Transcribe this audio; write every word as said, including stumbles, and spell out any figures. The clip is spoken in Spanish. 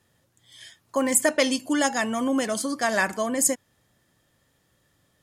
Con esta película ganó numerosos galardones en